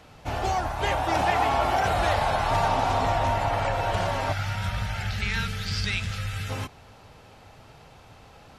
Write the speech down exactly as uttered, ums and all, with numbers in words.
four fifty, baby, perfect! Cam Zink.